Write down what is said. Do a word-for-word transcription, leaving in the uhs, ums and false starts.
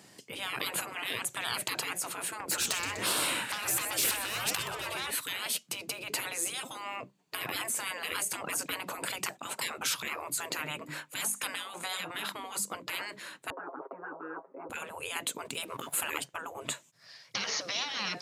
ja, ein Formular als P D F-Datei zur Verfügung zu stellen, war es dann nicht vielleicht auch hilfreich, die Digitalisierung der einzelnen Leistungen, also eine konkrete Aufgabenbeschreibung zu hinterlegen, was genau wer machen muss und dann wird man auf dieser Basis evaluiert und eben auch vielleicht belohnt. Das wäre